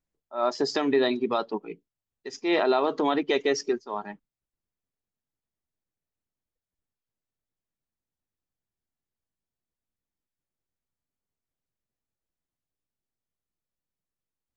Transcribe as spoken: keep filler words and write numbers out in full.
System design की बात हो गई। इसके अलावा तुम्हारी क्या क्या स्किल्स और हैं?